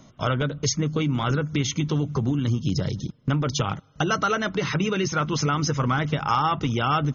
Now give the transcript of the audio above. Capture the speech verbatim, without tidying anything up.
और अगर इसने कोई माजरत पेश की तो वो कबूल नहीं की जाएगी। नंबर चार, अल्लाह ताला ने अपने हबीब अलैहिस्सलातु वस्सलाम से फरमाया कि आप याद